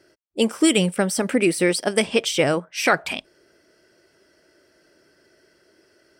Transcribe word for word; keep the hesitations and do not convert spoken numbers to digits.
including from some producers of the hit show Shark Tank.